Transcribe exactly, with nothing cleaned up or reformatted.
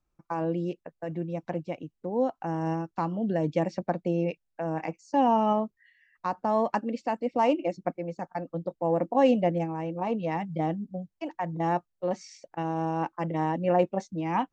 kali ke dunia kerja itu uh, kamu belajar seperti uh, Excel atau administratif lain ya seperti misalkan untuk PowerPoint dan yang lain-lain ya, dan mungkin ada plus uh, ada nilai plusnya